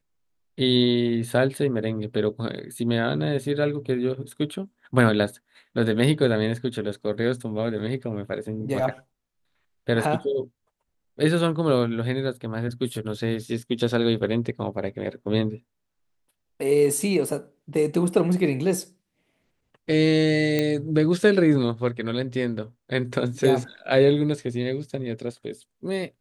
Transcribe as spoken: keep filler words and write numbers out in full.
Y salsa y merengue, pero eh, si me van a decir algo que yo escucho, bueno, las, los de México también escucho, los corridos tumbados de México me parecen bacán, Ya. pero escucho, Ajá. esos son como lo- los, géneros que más escucho, no sé si escuchas algo diferente como para que me recomiendes. Eh, sí, o sea, ¿te, te gusta la música en inglés? Eh, me gusta el ritmo porque no lo entiendo, entonces Ya. hay algunos que sí me gustan y otros pues, me